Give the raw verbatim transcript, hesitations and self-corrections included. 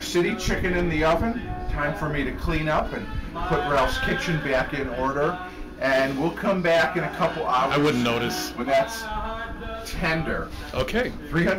City chicken in the oven. Time for me to clean up and put Ralph's kitchen back in order. And we'll come back in a couple hours. I wouldn't notice. When that's tender. Okay. three hundred